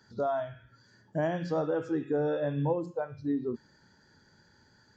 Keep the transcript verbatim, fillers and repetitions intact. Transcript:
time, and South Africa and most countries of